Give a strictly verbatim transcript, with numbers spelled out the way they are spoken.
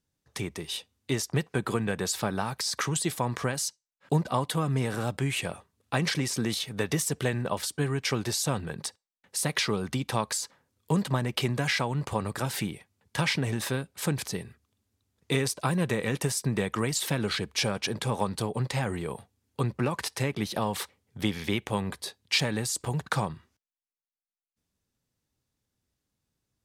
tätig, ist Mitbegründer des Verlags Cruciform Press und Autor mehrerer Bücher, einschließlich The Discipline of Spiritual Discernment, Sexual Detox und Meine Kinder schauen Pornografie. Taschenhilfe fünfzehn. Er ist einer der ältesten der Grace Fellowship Church in Toronto, Ontario und bloggt täglich auf w w w punkt chalice punkt com.